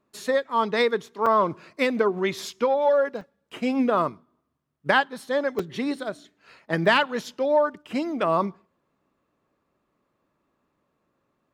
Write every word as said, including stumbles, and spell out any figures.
sit on David's throne in the restored kingdom. That descendant was Jesus. And that restored kingdom